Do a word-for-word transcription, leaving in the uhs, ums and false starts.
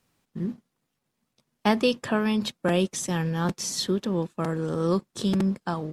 Eddy current brakes are not suitable for locking a